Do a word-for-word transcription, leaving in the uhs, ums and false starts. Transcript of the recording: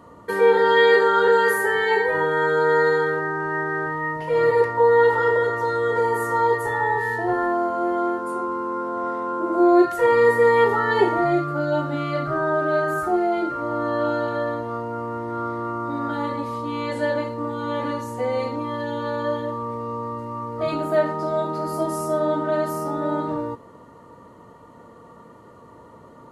Exaltons tous ensemble son nom.